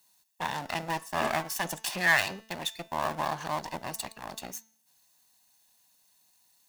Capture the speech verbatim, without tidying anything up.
um, and with a, a sense of caring in which people are well held in those technologies.